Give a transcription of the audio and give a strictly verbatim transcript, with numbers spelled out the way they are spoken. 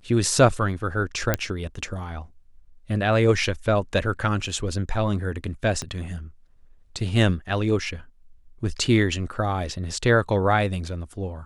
She was suffering for her treachery at the trial, and Alyosha felt that her conscience was impelling her to confess it to him. To him, Alyosha, with tears and cries and hysterical writhings on the floor.